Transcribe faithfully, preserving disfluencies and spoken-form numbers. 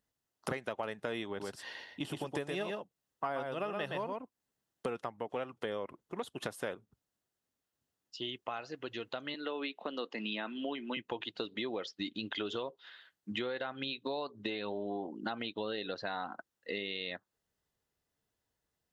treinta, cuarenta viewers. Y su, y su contenido, contenido a ver, no era el mejor, mejor, pero tampoco era el peor. ¿Tú lo escuchaste a él? Sí, parce, pues yo también lo vi cuando tenía muy, muy poquitos viewers. Incluso yo era amigo de un amigo de él, o sea, eh,